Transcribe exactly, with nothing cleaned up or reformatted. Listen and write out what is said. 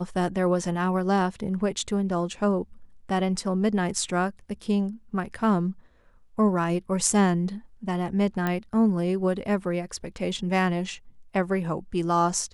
that there was an hour left in which to indulge hope that until midnight struck the king might come, or write or send, that at midnight only would every expectation vanish, every hope be lost.